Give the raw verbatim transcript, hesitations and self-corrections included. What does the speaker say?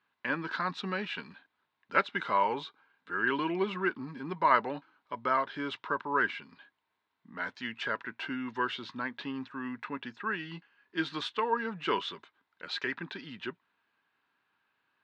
and the consummation. That's because very little is written in the Bible about his preparation. Matthew chapter two, verses nineteen through twenty-three is the story of Joseph escaping to Egypt,